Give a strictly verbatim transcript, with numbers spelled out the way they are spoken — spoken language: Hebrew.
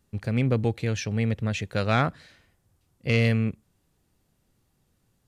הם קמים בבוקר, שומעים את מה שקרה, הם